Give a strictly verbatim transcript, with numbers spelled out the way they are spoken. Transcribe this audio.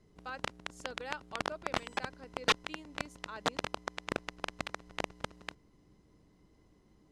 पात सगळ्या ऑटो पेमेंटां खातीर तीन दीस आदींच